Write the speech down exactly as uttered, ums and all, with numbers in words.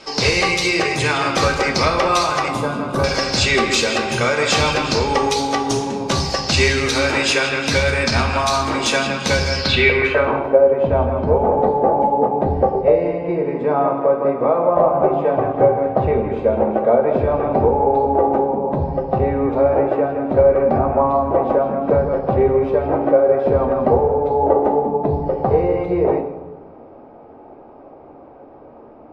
हे Girijapati Bhavani Shankar Shiv Shankar Shambho Shiv Hari Shankar Namami Shankar Shiv Shankar Shambho हे Girijapati Bhavani Shankar Shiv Shankar Shambho Shiv Hari Shankar Namami Shankar Shiv Shankar Shambho हे Giri